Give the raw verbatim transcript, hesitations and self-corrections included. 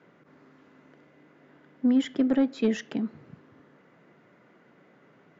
мишки братишки